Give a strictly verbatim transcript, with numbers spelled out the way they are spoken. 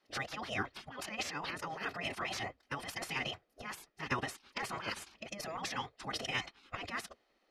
Drake Hill here. Well, today's show has a lot of great information. Elvis Insanity. Yes, that Elvis. And so has. It is emotional towards the end. I guess